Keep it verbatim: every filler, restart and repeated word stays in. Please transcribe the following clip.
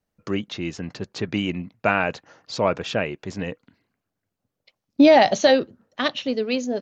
breaches and to, to be in bad cyber shape, isn't it? Yeah, so actually the reason